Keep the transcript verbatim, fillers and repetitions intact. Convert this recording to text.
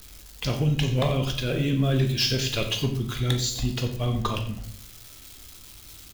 Darunter war auch der ehemalige Chef der Truppe Klaus-Dieter Baumgarten.